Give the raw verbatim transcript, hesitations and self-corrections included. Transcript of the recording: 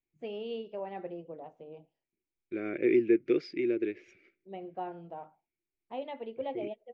Sí, qué buena película, sí. La Evil Dead dos y la tres. Me encanta. Hay una película que vi hace